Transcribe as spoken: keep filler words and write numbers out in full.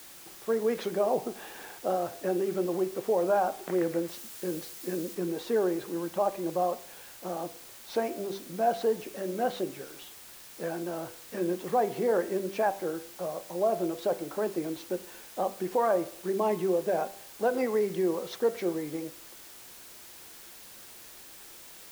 three weeks ago, uh, and even the week before that, we have been in, in, in the series, we were talking about uh, Satan's message and messengers. And, uh, and it's right here in chapter uh, eleven of Second Corinthians. But uh, before I remind you of that, let me read you a scripture reading